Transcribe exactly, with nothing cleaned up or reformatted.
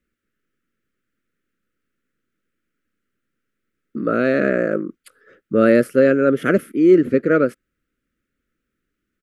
ما ما هي أصل يعني أنا مش عارف إيه الفكرة بس